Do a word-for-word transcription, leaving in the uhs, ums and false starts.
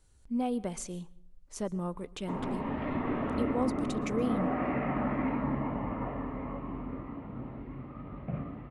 "Nay, Bessie," said Margaret gently. "It was but a dream."